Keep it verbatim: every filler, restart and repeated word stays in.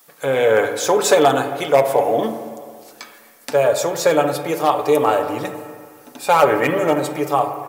Øh, solcellerne helt op for oven. Der er solcellernes bidrag, det er meget lille. Så har vi vindmøllernes bidrag.